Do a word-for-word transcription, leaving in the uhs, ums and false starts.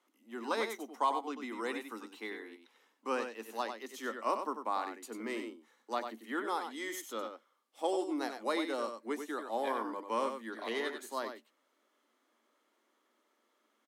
your legs will probably be ready for the carry. But it's like, it's your upper body to me. Like if you're not used to holding that weight up with your arm above your head, it's like,